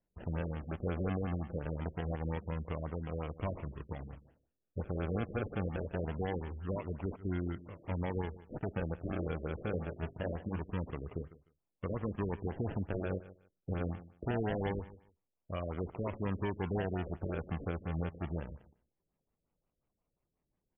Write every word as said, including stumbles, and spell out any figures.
because they may need to end if they have an airplane problem or a passenger problem. And so there's no testing about all the borders. That would just be another stick on the field, as I said, that would pass me to cancel the trip. But I think we're proficient for that, and poor water, uh, the crosswind capabilities to pass and test and make the game.